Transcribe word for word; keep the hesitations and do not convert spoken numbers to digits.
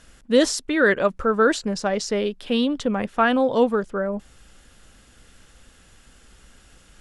This spirit of perverseness, I say, came to my final overthrow.